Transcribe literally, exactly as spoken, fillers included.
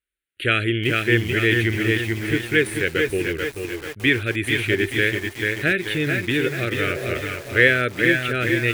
Kahinlik ve müneccimlik küfre sebep olur. Bir hadis-i şerifte her kim bir arrafa veya bir kahine